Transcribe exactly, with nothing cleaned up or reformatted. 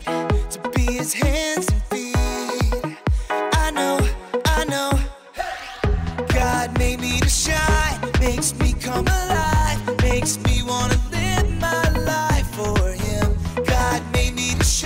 to be his hands and feet. I know, I know, God made me to shine, makes me come alive, makes me wanna live my life for him. God made me to shine.